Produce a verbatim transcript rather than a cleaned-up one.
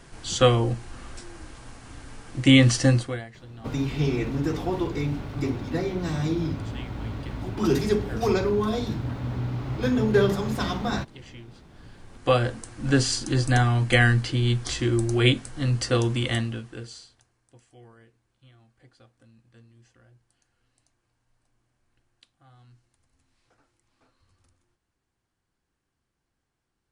So the instance would actually not ตีเหตุมึงจะโทษตัวเองอย่างนี้ได้ยังไงกูเบื่อที่จะพูดแล้วด้วยเรื่องเดิมๆซ้ำๆอ่ะ But this is now guaranteed to wait until the end of this before it, you know, picks up the, the new thread. Um,